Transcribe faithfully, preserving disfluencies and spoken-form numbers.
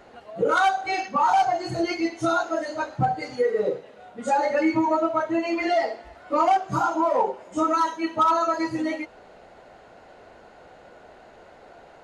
रात के बारह बजे से लेकर चार बजे तक पट्टे दिए गए। बेचारे गरीबों को तो पट्टे नहीं मिले। कौन था वो जो रात के बारह बजे से लेकर